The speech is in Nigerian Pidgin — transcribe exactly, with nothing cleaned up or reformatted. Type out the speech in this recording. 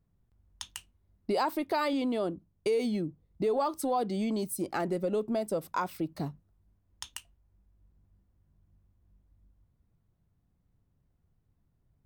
The African Union (A U) dey work toward the unity and development of Africa.